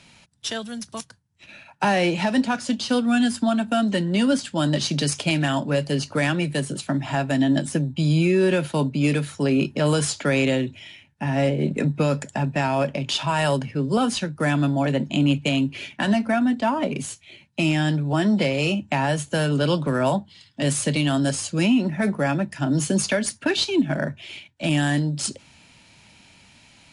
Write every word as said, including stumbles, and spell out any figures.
children's book? I Heaven Talks to Children is one of them. The newest one that she just came out with is Grammy Visits from Heaven, and it's a beautiful, beautifully illustrated uh, book about a child who loves her grandma more than anything, and then grandma dies. And one day, as the little girl is sitting on the swing, her grandma comes and starts pushing her. And